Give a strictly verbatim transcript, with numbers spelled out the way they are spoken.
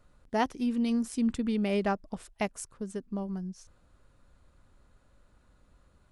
That evening seemed to be made up of exquisite moments.